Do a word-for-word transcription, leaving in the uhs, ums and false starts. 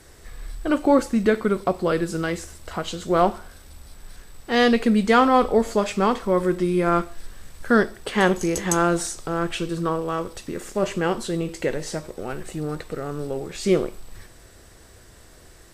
And of course the decorative uplight is a nice touch as well. And it can be down mount or flush mount, however the uh, current canopy it has uh, actually does not allow it to be a flush mount, so you need to get a separate one if you want to put it on the lower ceiling.